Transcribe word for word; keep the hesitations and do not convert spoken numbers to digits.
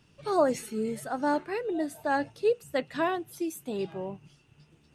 Policies of our Prime Minister keeps the currency stable.